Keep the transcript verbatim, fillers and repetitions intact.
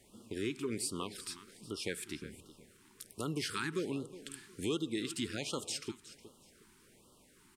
Regelungsmacht beschäftigen. Dann beschreibe und würdige ich die Herrschaftsstruktur